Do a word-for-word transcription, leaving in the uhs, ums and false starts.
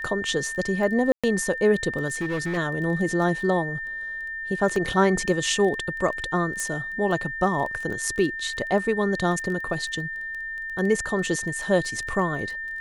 conscious that he had never been so irritable as he was now in all his life long. He felt inclined to give a short, abrupt answer, more like a bark than a speech, to everyone that asked him a question, and this consciousness hurt his pride.